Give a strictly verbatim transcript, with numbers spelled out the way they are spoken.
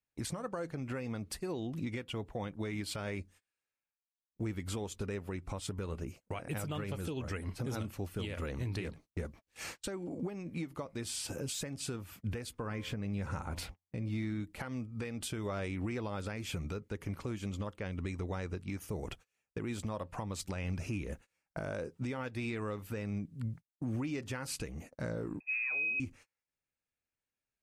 It's not a broken dream until you get to a point where you say, we've exhausted every possibility. Right, it's Our an dream unfulfilled dream. It's an unfulfilled it? dream. Yeah, indeed. Yeah, yeah. So when you've got this uh, sense of desperation in your heart, and you come then to a realization that the conclusion's not going to be the way that you thought, there is not a promised land here, uh, the idea of then readjusting, uh,